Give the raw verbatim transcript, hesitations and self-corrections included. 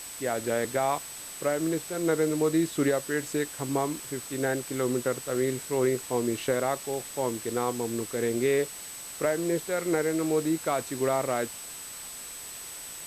किया जाएगा। Prime minister Narendra Modi Suryapet से खम्मम उनसठ किलोमीटर तवील फ्लोरिंग कौमी शहरा को कौम के नाम ममनू करेंगे। प्राइम मिनिस्टर नरेंद्र मोदी काचीगुड़ा राज